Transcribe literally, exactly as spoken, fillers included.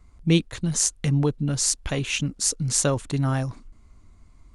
meekness, inwardness, patience and self-denial.